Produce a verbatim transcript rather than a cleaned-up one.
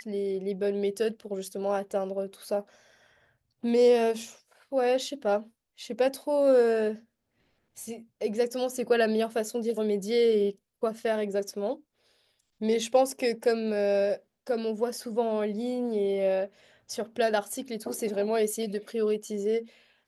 les les bonnes méthodes pour justement atteindre tout ça. Mais, heu, ouais, je sais pas. Je sais pas trop, heu, c'est exactement c'est quoi la meilleure façon d'y remédier et quoi faire exactement. Mais je pense que comme, heu, comme on voit souvent en ligne et heu, sur plein d'articles et tout, c'est vraiment essayer de prioriser